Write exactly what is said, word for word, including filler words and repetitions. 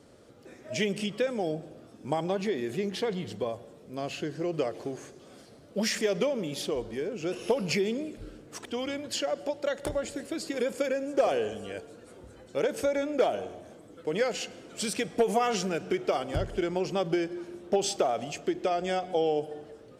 Dzięki temu, mam nadzieję, większa liczba naszych rodaków uświadomi sobie, że to dzień, w którym trzeba potraktować tę kwestię referendalnie. Referendalnie. Ponieważ wszystkie poważne pytania, które można by postawić, pytania o